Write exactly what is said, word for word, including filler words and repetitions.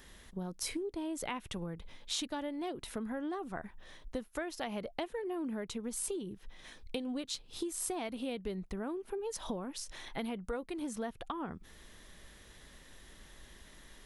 Well, two days afterward, she got a note from her lover, the first I had ever known her to receive, in which he said he had been thrown from his horse and had broken his left arm.